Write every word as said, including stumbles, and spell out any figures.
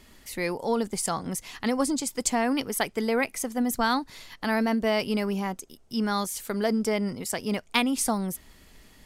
through all of the songs, and it wasn't just the tone, it was like the lyrics of them as well. And I remember, you know, we had emails from London. It was like, you know, any songs